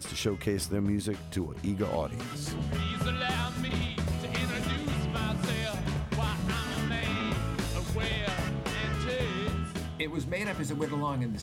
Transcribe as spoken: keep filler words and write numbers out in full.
to showcase their music to an eager audience. Please allow me to introduce myself. Why I'm a man of wear and tears. It was made up as it went along, and the